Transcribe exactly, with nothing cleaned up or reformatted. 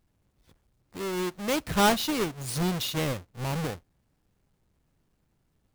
Ke me khashi zin she mambo.